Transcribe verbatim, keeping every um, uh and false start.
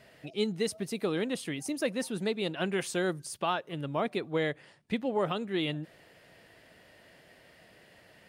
in this particular industry. It seems like this was maybe an underserved spot in the market where people were hungry and